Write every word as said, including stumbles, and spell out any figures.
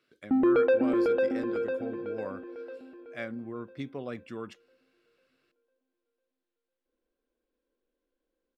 and where it was at the end of the Cold War, and where people like George